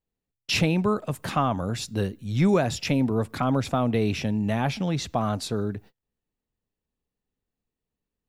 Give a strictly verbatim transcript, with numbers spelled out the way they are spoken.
Chamber of Commerce, the U S Chamber of Commerce Foundation, nationally sponsored